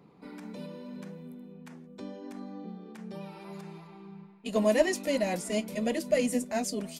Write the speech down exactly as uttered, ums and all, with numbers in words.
Y como era de esperarse, en varios países ha surgido